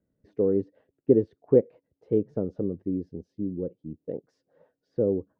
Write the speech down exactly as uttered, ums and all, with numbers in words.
stories, get his quick takes on some of these and see what he thinks. So